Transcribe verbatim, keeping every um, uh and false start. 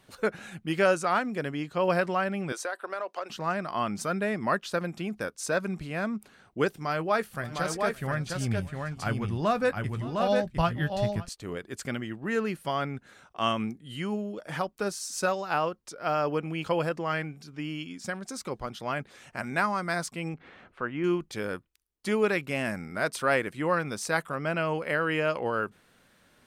because I'm going to be co-headlining the Sacramento Punchline on Sunday, March seventeenth at seven p.m. with my wife, Francesca, my wife, Fiorentini. Fiorentini. I would love it I would if you love all it bought you your all... tickets to it. It's going to be really fun. Um, you helped us sell out uh, when we co-headlined the San Francisco Punchline, and now I'm asking for you to do it again. That's right. If you're in the Sacramento area or